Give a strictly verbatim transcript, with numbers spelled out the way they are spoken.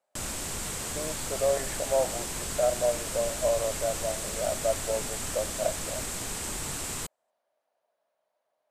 این صدای شما بود که سرمایه‌دارها را در وهله اول باز افتاد کردند.